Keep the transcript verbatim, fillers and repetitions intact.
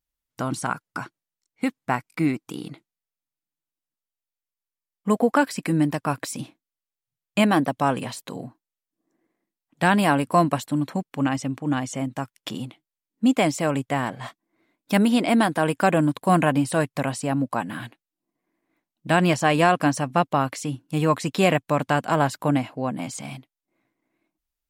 kattoon saakka. Hyppää kyytiin. Luku kaksikymmentäkaksi. Emäntä paljastuu. Dania oli kompastunut huppunaisen punaiseen takkiin. Miten se oli täällä? Ja mihin emäntä oli kadonnut Konradin soittorasia mukanaan? Dania sai jalkansa vapaaksi ja juoksi kierreportaat alas konehuoneeseen.